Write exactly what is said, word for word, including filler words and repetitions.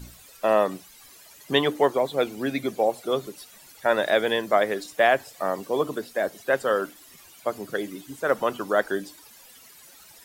Um, Emmanuel Forbes also has really good ball skills. It's kind of evident by his stats. Um, go look up his stats. His stats are fucking crazy. He set a bunch of records.